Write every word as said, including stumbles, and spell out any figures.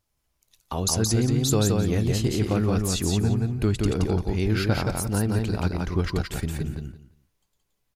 Außerdem sollen jährliche Evaluationen durch die Europäische Arzneimittelagentur stattfinden.